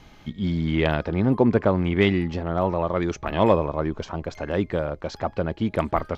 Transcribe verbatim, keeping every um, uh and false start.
I eh, tenint en compte que el nivell general de la ràdio espanyola, de la ràdio que es fa en castellà i que, que es capten aquí, que en part